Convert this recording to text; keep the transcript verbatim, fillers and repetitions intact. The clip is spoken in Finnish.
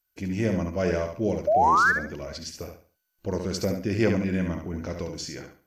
hieman vajaa puolet pohjois-irlantilaisista, protestanttien hieman enemmän kuin katolisia.